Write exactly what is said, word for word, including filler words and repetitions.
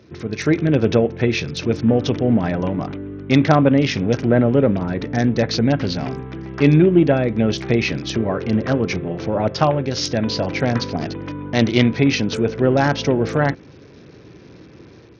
for the treatment of adult patients with multiple myeloma, in combination with lenalidomide and dexamethasone, in newly diagnosed patients who are ineligible for autologous stem cell transplant, and in patients with relapsed or refractory